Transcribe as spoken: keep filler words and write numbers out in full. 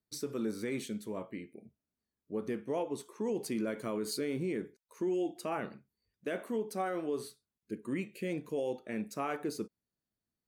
civilization to our people. What they brought was cruelty, like how it's saying here, cruel tyrant. That cruel tyrant was the Greek king called Antiochus.